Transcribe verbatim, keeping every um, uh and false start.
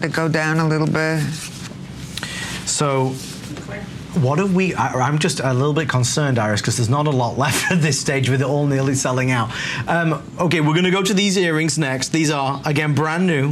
Go down a little bit. So, what have we, I, I'm just a little bit concerned, Iris, because there's not a lot left at this stage with it all nearly selling out. Um, okay, we're going to go to these earrings next. These are, again, brand new.